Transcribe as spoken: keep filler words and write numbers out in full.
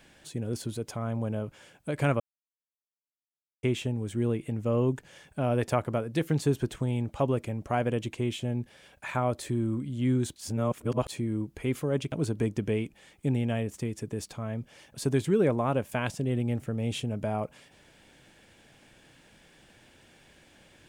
So, you know, this was a time when a, a kind of a education was really in vogue. Uh, they talk about the differences between public and private education, how to use to pay for education. That was a big debate in the United States at this time. So there's really a lot of fascinating information about